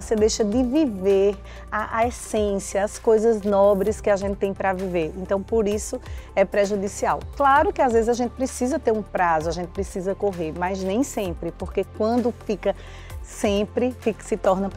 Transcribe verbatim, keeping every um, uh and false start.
Você deixa de viver a, a essência, as coisas nobres que a gente tem para viver. Então, por isso, é prejudicial. Claro que às vezes a gente precisa ter um prazo, a gente precisa correr, mas nem sempre, porque quando fica sempre, fica, se torna